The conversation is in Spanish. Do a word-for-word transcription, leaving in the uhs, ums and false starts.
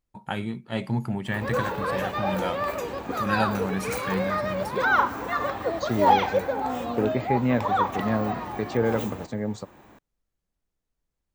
Hay, hay como que mucha gente que la considera como la, una de las mejores estrellas o algo así. Sí, debe ser. Pero qué genial, Jesús, genial. Qué chévere la conversación que hemos